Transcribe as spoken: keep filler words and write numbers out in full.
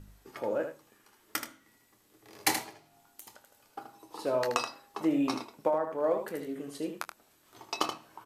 pull it. So the bar broke, as you can see.